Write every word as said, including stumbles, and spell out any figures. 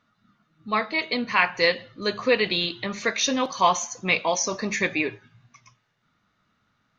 Market impacted, liquidity and frictional costs may also contribute.